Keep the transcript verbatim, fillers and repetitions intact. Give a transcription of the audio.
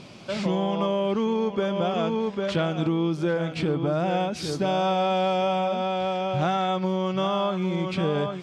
چون رو به من چند روزه که بستم همونایی که